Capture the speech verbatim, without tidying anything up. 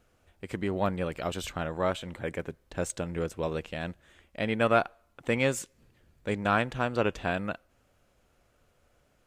It could be one, you're like, I was just trying to rush and try to get the test done and do as well as I can. And you know, that thing is, like nine times out of ten,